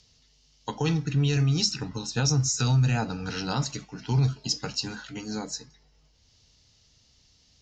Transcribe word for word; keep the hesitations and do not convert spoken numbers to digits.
Покойный премьер-министр был связан с целым рядом гражданских, культурных и спортивных организаций.